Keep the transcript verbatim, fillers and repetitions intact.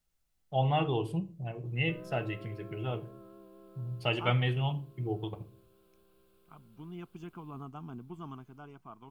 Onlar da olsun. Yani niye sadece ikimiz yapıyoruz abi? Sadece ben Abi, mezun oldum gibi okuldan. abi bunu yapacak olan adam hani bu zamana kadar yapardı.